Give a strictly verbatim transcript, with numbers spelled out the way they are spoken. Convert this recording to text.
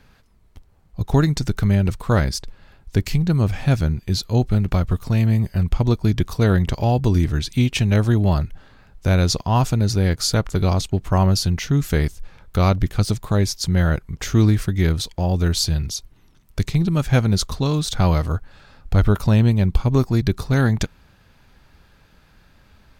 According to the command of Christ, the kingdom of heaven is opened by proclaiming and publicly declaring to all believers, each and every one, that as often as they accept the gospel promise in true faith, God, because of Christ's merit, truly forgives all their sins. The kingdom of heaven is closed, however, by proclaiming and publicly declaring to